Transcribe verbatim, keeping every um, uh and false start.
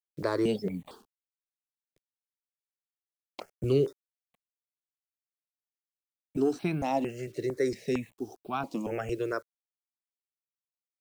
Daria jeito. Num, num cenário de trinta e seis por quatro, vamos arredondar